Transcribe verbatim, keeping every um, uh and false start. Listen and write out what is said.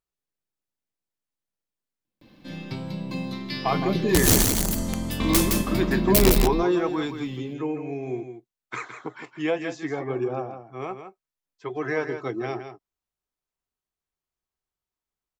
아, 근데 그 그게 대통령 권한이라고 해도 이놈의 이 아저씨가 말이야, 어? 저걸 해야 될 거 아니야.